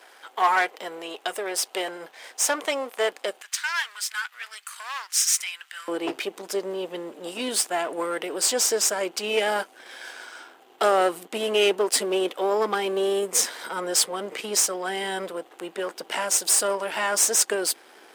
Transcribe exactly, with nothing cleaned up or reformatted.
art, and the other has been something that at the time was not really called sustainability. People didn't even use that word. It was just this idea of being able to meet all of my needs on this one piece of land. With, we built a passive solar house. This goes